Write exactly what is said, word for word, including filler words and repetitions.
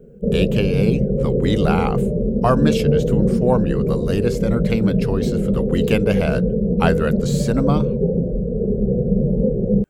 aka The We Laugh. Our mission is to inform you of the latest entertainment choices for the weekend ahead, either at the cinema